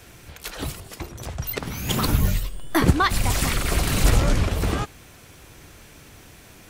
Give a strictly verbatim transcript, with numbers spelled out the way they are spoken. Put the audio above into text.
Much better.